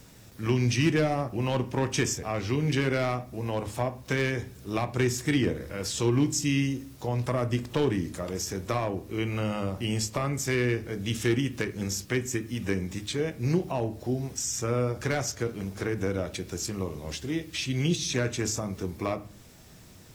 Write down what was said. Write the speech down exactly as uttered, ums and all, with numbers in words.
lungirea unor procese, ajungerea unor fapte la prescriere, soluții contradictorii care se dau în instanțe diferite, în spețe identice, nu au cum să crească încrederea cetățenilor noștri și nici ceea ce s-a întâmplat